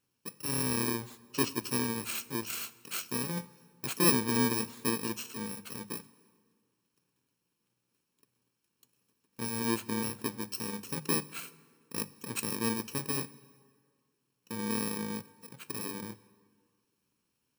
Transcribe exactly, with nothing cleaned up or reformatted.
uh, just returning this, this, this string. Let's go ahead and remove the full H T M L template. And we're just going to quick return templates. Oh, I'm sorry, render template. And then let's go ahead and